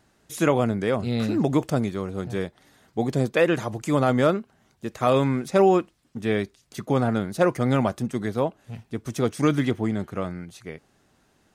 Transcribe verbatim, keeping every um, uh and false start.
스라고 하는데요. 예. 큰 목욕탕이죠. 그래서 예. 이제 목욕탕에서 때를 다 벗기고 나면 이제 다음 새로 이제 집권하는 새로 경영을 맡은 쪽에서 예. 이제 부채가 줄어들게 보이는 그런 식의